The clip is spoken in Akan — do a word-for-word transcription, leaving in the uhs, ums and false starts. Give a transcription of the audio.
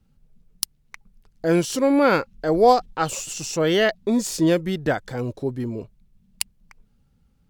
Nsoroma a ɛwɔ asosɔyɛ nsia bi da kanko bi mu.